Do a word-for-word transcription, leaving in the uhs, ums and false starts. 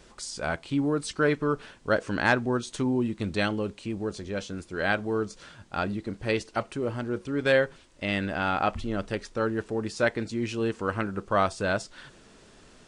Uh, keyword scraper right from AdWords tool. You can download keyword suggestions through AdWords. Uh, you can paste up to one hundred through there, and uh, up to, you know, it takes thirty or forty seconds usually for one hundred to process.